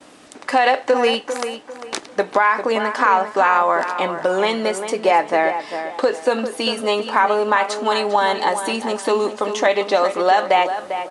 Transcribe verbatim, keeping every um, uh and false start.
Cut up the leeks, the broccoli and the cauliflower, and blend this together. Put some seasoning, probably my twenty-one uh, seasoning salute from Trader Joe's. Love that.